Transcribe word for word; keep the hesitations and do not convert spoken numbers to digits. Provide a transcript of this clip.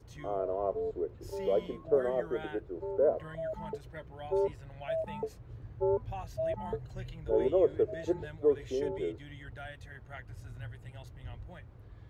to on off switches. See so I can turn off individual steps during your contest prep or off season, and why things possibly aren't clicking the well, way you, know, you envision them or they should be due to your dietary practices and everything else being on point.